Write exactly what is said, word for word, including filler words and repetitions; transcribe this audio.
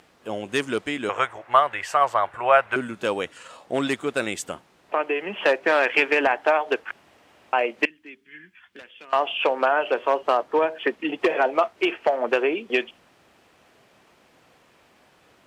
ont développé le regroupement des sans-emploi de l'Outaouais. On l'écoute à l'instant. La pandémie, ça a été un révélateur de dès le début. L'assurance chômage, l'assurance emploi s'est littéralement effondrée. Il y a du